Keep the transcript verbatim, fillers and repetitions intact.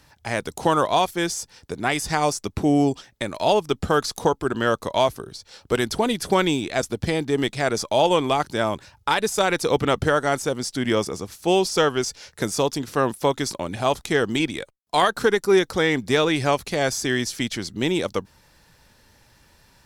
I had the corner office, the nice house, the pool, and all of the perks corporate America offers. But in twenty twenty, as the pandemic had us all on lockdown, I decided to open up Paragon seven Studios as a full-service consulting firm focused on healthcare media. Our critically acclaimed daily HealthCast series features many of the